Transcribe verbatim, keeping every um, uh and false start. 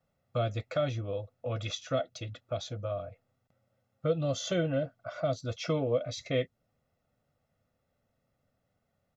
by the casual or distracted passerby. But no sooner has the chore escaped